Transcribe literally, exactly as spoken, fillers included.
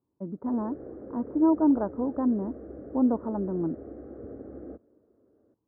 बिथाङा आथिङाव गानग्राखौ गाननो बन्द' खालामदोंमोन।